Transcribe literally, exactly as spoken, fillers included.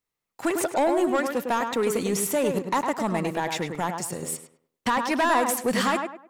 Quince only works with factories that use safe and ethical manufacturing practices. Pack your bags with high...